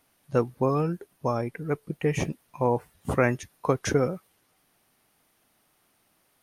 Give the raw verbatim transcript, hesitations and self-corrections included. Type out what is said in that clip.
The worldwide reputation of French couture.